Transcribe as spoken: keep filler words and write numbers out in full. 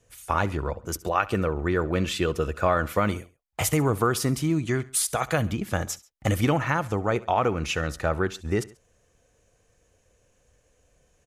five-year-old is blocking the rear windshield of the car in front of you. As they reverse into you, you're stuck on defense. And if you don't have the right auto insurance coverage, this